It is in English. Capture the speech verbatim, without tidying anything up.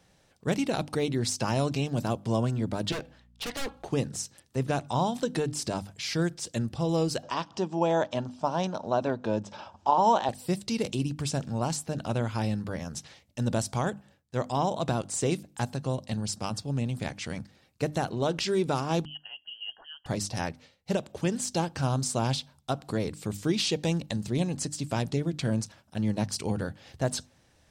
Ready to upgrade your style game without blowing your budget? Check out Quince. They've got all the good stuff, shirts and polos, activewear, and fine leather goods, all at fifty to eighty percent less than other high-end brands. And the best part? They're all about safe, ethical, and responsible manufacturing. Get that luxury vibe price tag. Hit up quince.com slash upgrade for free shipping and three sixty-five day returns on your next order. That's